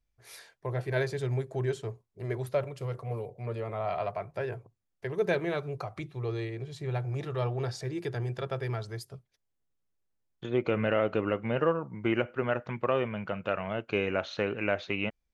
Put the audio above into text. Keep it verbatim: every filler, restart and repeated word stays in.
Porque al final es eso, es muy curioso. Y me gusta mucho ver cómo lo, cómo lo llevan a la, a la pantalla. Te creo que también algún capítulo de, no sé si Black Mirror o alguna serie que también trata temas de esto. Sí, sí, que mira, que Black Mirror vi las primeras temporadas y me encantaron, ¿eh? Que la, se- la siguiente